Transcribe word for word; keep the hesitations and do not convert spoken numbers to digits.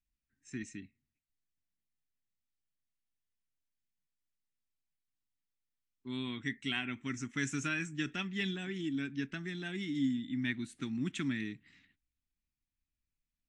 Sí, sí. Oh, que claro, por supuesto, sabes, yo también la vi, la- yo también la vi y, y me gustó mucho, me,